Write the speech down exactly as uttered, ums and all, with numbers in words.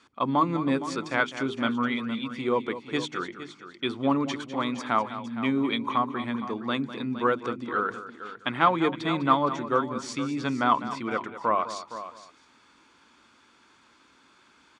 Among the myths attached to his memory in the Ethiopic history is one which explains how he knew and comprehended the length and breadth of the earth, and how he obtained knowledge regarding the seas and mountains he would have to cross.